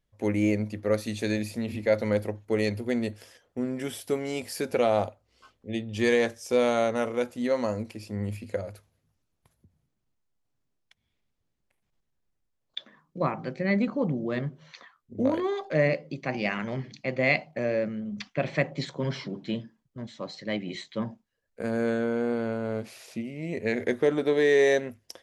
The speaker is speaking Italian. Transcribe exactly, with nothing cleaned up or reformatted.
po' lenti, però sì, c'è del significato, ma è troppo lento. Quindi un giusto mix tra leggerezza narrativa, ma anche significato. Guarda, te ne dico due. Vai. Uno è italiano ed è ehm, Perfetti Sconosciuti. Non so se l'hai visto. Eh, sì, è, è quello dove